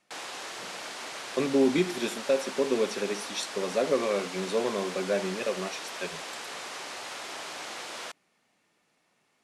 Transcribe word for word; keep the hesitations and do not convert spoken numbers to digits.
Он был убит в результате подлого террористического заговора, организованного врагами мира в нашей стране.